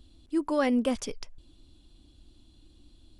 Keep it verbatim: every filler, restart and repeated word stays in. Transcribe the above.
You go and get it.